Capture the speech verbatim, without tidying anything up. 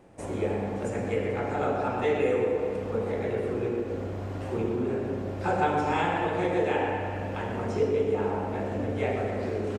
เสียจะสังเกตนะครับถ้าเราทำได้เร็วคนไข้ก็จะฟื้นคุยรู้เรื่องถ้าทำช้าคนไข้ก็จะอ่านคอนเชียสไปยาวแต่ถ้ามันแยกก็จะคือ